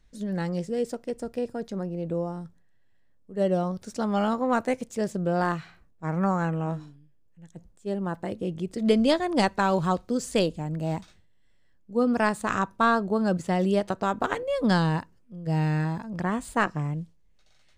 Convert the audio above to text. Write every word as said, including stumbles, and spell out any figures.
Terus nangis, "Deh, it's okay, it's okay kok cuma gini doang." Udah dong, terus lama-lama kok matanya kecil sebelah. Parno kan loh. Hmm. Anak kecil matanya kayak gitu. Dan dia kan gak tahu how to say kan. Kayak gue merasa apa, gue gak bisa lihat atau apa kan dia gak, gak ngerasa kan.